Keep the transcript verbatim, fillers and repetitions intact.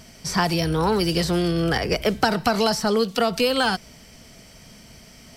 necessària, no? Vull dir que és un... Per, per la salut pròpia i la...